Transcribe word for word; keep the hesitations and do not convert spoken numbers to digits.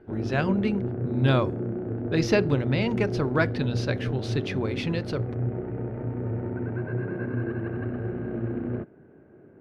Resounding no. They said when a man gets erect in a sexual situation, it's a